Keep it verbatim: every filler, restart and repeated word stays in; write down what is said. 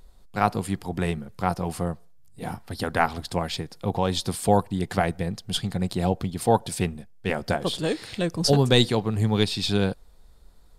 Praat over je problemen. Praat over ja, wat jou dagelijks dwars zit. Ook al is het een vork die je kwijt bent. Misschien kan ik je helpen je vork te vinden bij jou thuis. Wat leuk. Leuk concept. Om een beetje op een humoristische